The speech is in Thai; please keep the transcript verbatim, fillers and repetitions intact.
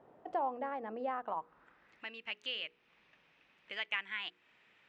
ก็จองได้นะไม่ยากหรอกมันมีแพ็กเกจเดี๋ยวจัดการให้